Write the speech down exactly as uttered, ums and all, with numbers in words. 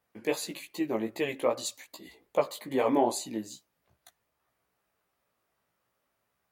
persécuté dans les territoires disputés, particulièrement en Silésie.